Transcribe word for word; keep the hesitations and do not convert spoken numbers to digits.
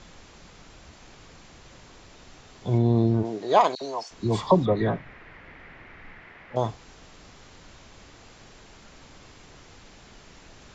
إمم، يعني يُف يُفضّل يعني. آه.